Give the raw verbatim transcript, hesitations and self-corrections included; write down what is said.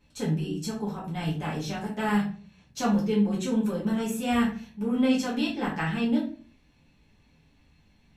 Chuẩn bị cho cuộc họp này tại Jakarta, trong một tuyên bố chung với Malaysia, Brunei cho biết là cả hai nước